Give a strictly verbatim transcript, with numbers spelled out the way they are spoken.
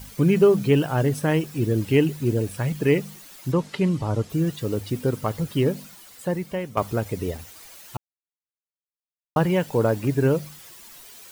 ᱩᱱᱤ ᱫᱚ ᱜᱮᱞ ᱟᱨᱮᱥᱟᱭ ᱤᱨᱟᱹᱞᱜᱮᱞ ᱤᱨᱟᱹᱞ ᱥᱟᱹᱦᱤᱛ ᱨᱮ ᱫᱚᱠᱠᱷᱤᱱ ᱵᱷᱟᱨᱚᱛᱤᱭᱚ ᱪᱚᱞᱚᱛᱪᱤᱛᱟᱹᱨ ᱯᱟᱴᱷᱚᱠᱤᱭᱟᱹ ᱥᱚᱨᱤᱛᱟᱭ ᱵᱟᱯᱞᱟ ᱠᱮᱫᱮᱭᱟ ᱾ ᱵᱟᱨᱭᱟ ᱠᱚᱲᱟ ᱜᱤᱫᱽᱨᱟᱹ